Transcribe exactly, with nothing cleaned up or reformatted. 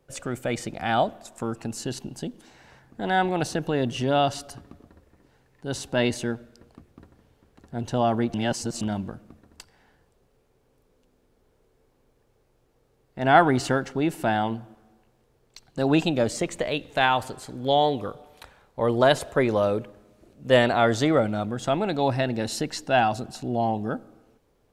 screw facing out for consistency. And now I'm going to simply adjust the spacer until I reach yes, this number. In our research, we've found that we can go six to eight thousandths longer or less preload than our zero number. So I'm going to go ahead and go six thousandths longer.